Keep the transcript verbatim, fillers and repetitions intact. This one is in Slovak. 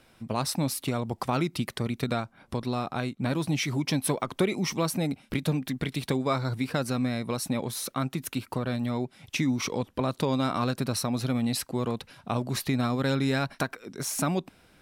vlastnosti alebo kvality, ktorý teda podľa aj najrôznejších učencov a ktorý už vlastne pri, tom, pri týchto úvahách vychádzame aj vlastne z antických koreňov, či už od Platóna, ale teda samozrejme neskôr od Augustína Aurelia, tak samotný